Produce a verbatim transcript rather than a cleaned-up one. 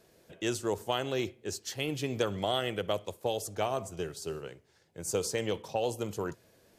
Israel finally is changing their mind about the false gods they're serving. And so Samuel calls them to repent.